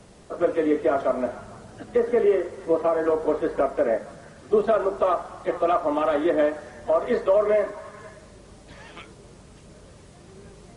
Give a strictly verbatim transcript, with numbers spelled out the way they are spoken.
मतलब के लिए क्या करना है, इसके लिए वो सारे लोग कोशिश करते रहे। दूसरा नुक्ता इख्तलाफ हमारा ये है, और इस दौर में